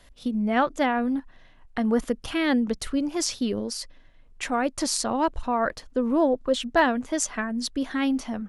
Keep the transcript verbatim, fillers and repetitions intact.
He knelt down, and with the can between his heels, tried to saw apart the rope which bound his hands behind him.